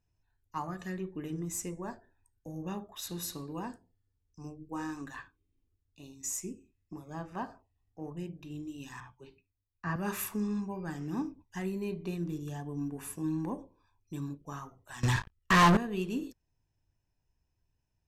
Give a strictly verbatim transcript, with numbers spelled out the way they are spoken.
awatali kulemesebwa oba kusosolwa mu ggwanga, ensi mwe bava oba eddiini yaabwe. Abafumbo bano balina eddembe lyabwe mu bufumbo ne mu kwawukana. Ababiri